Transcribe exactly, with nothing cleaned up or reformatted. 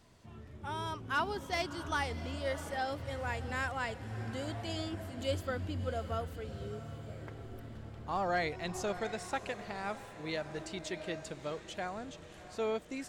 Um, I would say just like be yourself and like not like do things just for people to vote for you. All right, and so for the second half, we have the Teach a Kid to Vote challenge. So if these